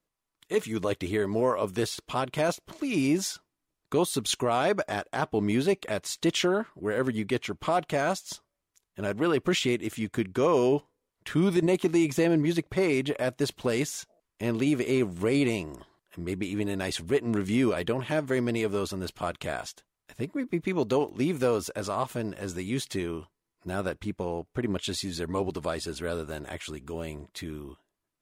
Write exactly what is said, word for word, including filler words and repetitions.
If you'd like to hear more of this podcast, please go subscribe at Apple Music, at Stitcher, wherever you get your podcasts. And I'd really appreciate if you could go to the Nakedly Examined Music page at this place and leave a rating and maybe even a nice written review. I don't have very many of those on this podcast. I think maybe people don't leave those as often as they used to now that people pretty much just use their mobile devices rather than actually going to